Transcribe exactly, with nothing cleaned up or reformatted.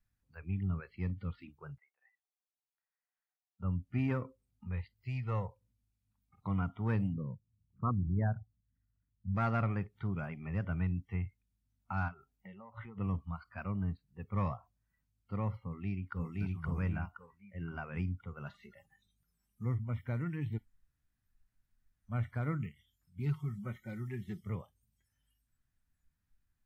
de mil novecientos cincuenta y tres. Don Pío, vestido con atuendo familiar, va a dar lectura inmediatamente al Elogio de los Mascarones de proa, trozo lírico, lírico, vela, el laberinto de las sirenas. Los mascarones de... Mascarones, viejos mascarones de proa.